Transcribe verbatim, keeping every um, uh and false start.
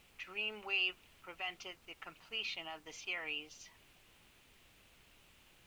Dreamwave prevented the completion of the series.